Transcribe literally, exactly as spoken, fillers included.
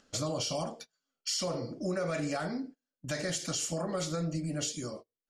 de la sort són una variant d'aquestes formes d'endevinació.